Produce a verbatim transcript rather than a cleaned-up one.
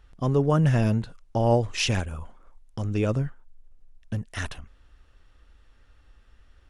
On the one hand, all shadow. On the other, an atom.